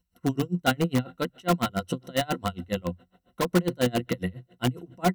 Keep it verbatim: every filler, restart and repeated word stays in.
करून तांणी ह्या कच्च्या मालाचो तयार म्हाल केलो, कपडे तयार केले आनी उपाट